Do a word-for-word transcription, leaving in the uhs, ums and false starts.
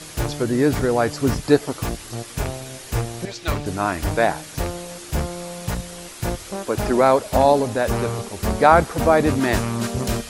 for the Israelites was difficult. There's no denying that. But throughout all of that difficulty, God provided manna.